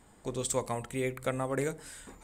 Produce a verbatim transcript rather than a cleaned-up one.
को दोस्तों account create करना पड़ेगा।